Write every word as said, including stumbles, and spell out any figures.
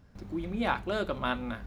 แต่กูยังไม่อยากเลิกกับมันน่ะ